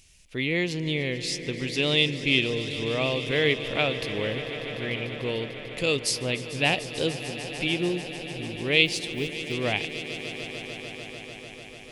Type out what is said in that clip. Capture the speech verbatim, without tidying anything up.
For years and years, the Brazilian Beatles were all very proud to wear green and gold coats like that of the Beatle who raced with the rat.